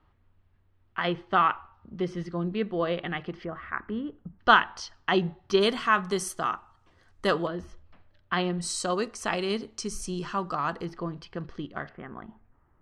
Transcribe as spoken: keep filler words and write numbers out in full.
I thought this is going to be a boy and I could feel happy. But I did have this thought that was, I am so excited to see how God is going to complete our family.